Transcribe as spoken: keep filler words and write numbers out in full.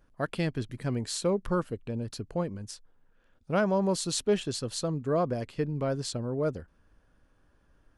Our camp is becoming so perfect in its appointments that I am almost suspicious of some drawback hidden by the summer weather.